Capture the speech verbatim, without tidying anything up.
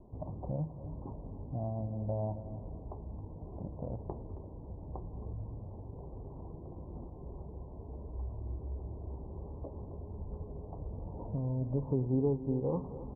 Okay, and uh, okay. So this is zero zero.